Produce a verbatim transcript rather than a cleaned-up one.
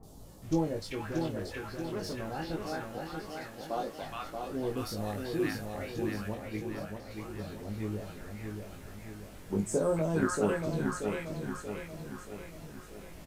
Join us for benefits. Listen on Spotify or listen on When Sarah and I were